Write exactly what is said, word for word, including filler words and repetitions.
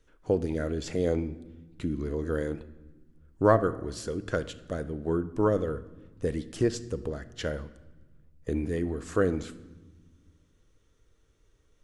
holding out his hand to Little Grand. Robert was so touched by the word brother that he kissed the black child, and they were friends